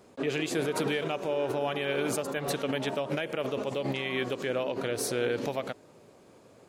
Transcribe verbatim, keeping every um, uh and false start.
Jeżeli się zdecydujemy na powołanie zastępcy, to będzie to najprawdopodobniej dopiero okres po wakacjach.